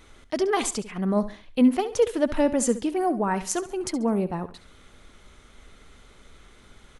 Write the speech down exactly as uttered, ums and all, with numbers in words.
A domestic animal invented for the purpose of giving a wife something to worry about.